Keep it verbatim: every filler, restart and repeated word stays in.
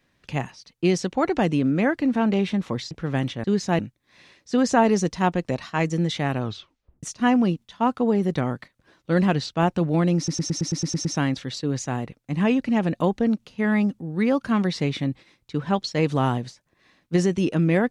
Cast is supported by the American Foundation for Prevention. Suicide. Suicide is a topic that hides in the shadows. It's time we talk away the dark, learn how to spot the warning signs for suicide, and how you can have an open, caring, real conversation to help save lives. Visit the American